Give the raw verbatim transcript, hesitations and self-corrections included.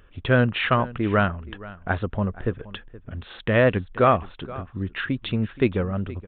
He turned sharply round, as upon a pivot, and stared aghast at the retreating figure under the